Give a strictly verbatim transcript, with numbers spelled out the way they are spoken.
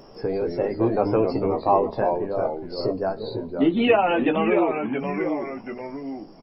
ဆိုရင်ဆက်အခုနောက်ဆုံးချိန်မှာပါအောင်ထပ်ပြီးတော့ရှင်းပြတယ်ဒီကြီးရတယ်ကျွန်တော်တို့ကျွန်တော်တို့ကျွန်တော်တို့